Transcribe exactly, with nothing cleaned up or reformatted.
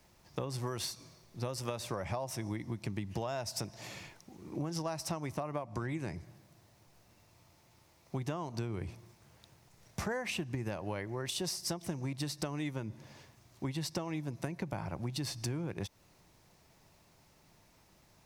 Those of us, those of us who are healthy, we, we can be blessed. And when's the last time we thought about breathing? We don't, do we? Prayer should be that way, where it's just something we just don't even, we just don't even think about it. We just do it. It's